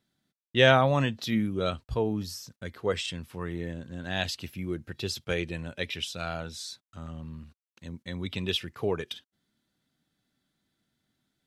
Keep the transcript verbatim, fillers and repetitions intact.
Yeah, I wanted to uh, pose a question for you and ask if you would participate in an exercise, um, and, and we can just record it.